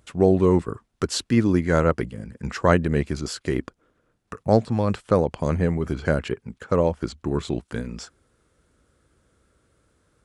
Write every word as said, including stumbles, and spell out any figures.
rolled over, but speedily got up again and tried to make his escape. But Altamont fell upon him with his hatchet and cut off his dorsal fins.